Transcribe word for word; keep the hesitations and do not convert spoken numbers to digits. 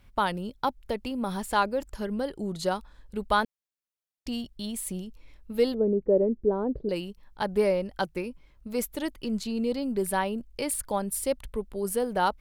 ਪਾਣੀ ਅਪਤਟੀ ਮਹਾਸਾਗਰ ਥਰਮਲ ਊਰਜਾ ਰੂਪਾਂਤਰਣ T E ਸੀ ਵਿਲਵਣੀਕਰਨ plant ਲਈ ਅਧਿਐਨ ਅਤੇ ਵਿਸਤ੍ਰਿਤ ਇੰਜੀਨੀਅਰਿੰਗ ਡਿਜ਼ਾਈਨ ਇਸ ਕੰਸੈਪਟ ਪ੍ਰਪੋਜ਼ਲ ਦਾ